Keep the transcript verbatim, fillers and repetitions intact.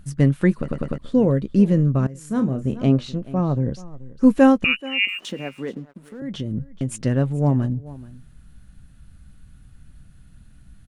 has been frequently deplored even by some of the ancient fathers, who felt they should have written virgin instead of woman.